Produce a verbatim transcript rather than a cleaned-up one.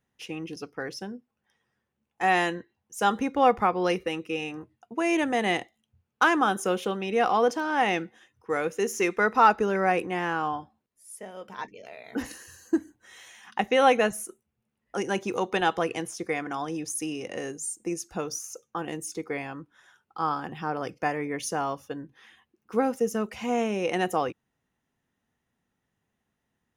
change as a person. And some people are probably thinking, wait a minute, I'm on social media all the time. Growth is super popular right now. So popular. I feel like that's like you open up like Instagram and all you see is these posts on Instagram on how to like better yourself and growth is okay. And that's all you